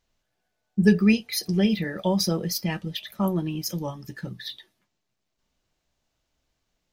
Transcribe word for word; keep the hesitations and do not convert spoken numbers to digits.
The Greeks later also established colonies along the coast.